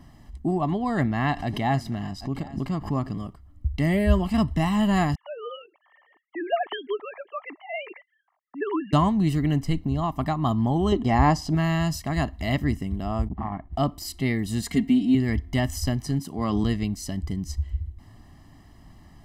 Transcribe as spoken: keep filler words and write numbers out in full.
Ooh, I'm gonna wear a mat, a gas mask. Look, at, look how cool I can look. Damn, look how badass. Zombies are gonna take me off. I got my mullet, gas mask. I got everything, dog. All right, upstairs. This could be either a death sentence or a living sentence.